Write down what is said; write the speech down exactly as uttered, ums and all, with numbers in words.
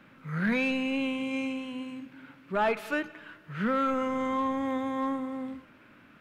Green, right foot, room.